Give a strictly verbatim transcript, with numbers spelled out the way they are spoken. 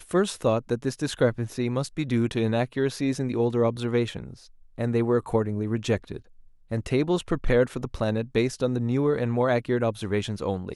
first thought that this discrepancy must be due to inaccuracies in the older observations, and they were accordingly rejected, and tables prepared for the planet based on the newer and more accurate observations only.